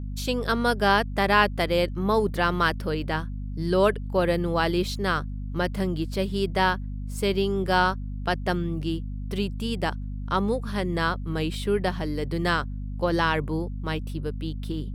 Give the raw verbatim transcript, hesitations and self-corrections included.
ꯂꯤꯁꯤꯡ ꯑꯃꯒ ꯇꯔꯥꯇꯔꯦꯠ ꯃꯧꯗ꯭ꯔꯥꯃꯥꯊꯣꯢꯗ ꯂꯣꯔꯗ ꯀꯣꯔꯟꯋꯥꯂꯤꯁꯅ ꯃꯊꯪꯒꯤ ꯆꯍꯤꯗ ꯁꯦꯔꯤꯡꯒꯥꯄꯇꯝꯒꯤ ꯇ꯭ꯔꯤꯇꯤꯗ ꯑꯃꯨꯛ ꯍꯟꯅ ꯃꯩꯁꯨꯔꯗ ꯍꯜꯂꯗꯨꯅ ꯀꯣꯂꯥꯔꯕꯨ ꯃꯥꯏꯊꯤꯕ ꯄꯤꯈꯤ꯫